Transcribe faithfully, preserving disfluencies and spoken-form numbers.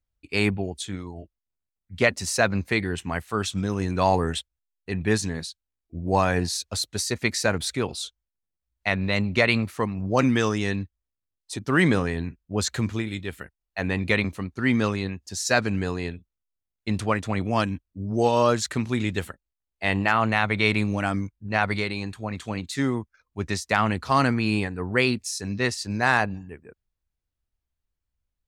able to get to seven figures, my first million dollars in business, was a specific set of skills. And then getting from one million to three million was completely different. And then getting from three million to seven million in twenty twenty-one was completely different. And now navigating what I'm navigating in twenty twenty-two with this down economy and the rates and this and that, and